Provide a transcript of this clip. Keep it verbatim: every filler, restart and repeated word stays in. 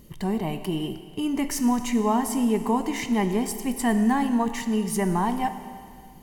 U toj regiji indeks moći u Aziji je godišnja ljestvica najmoćnijih zemalja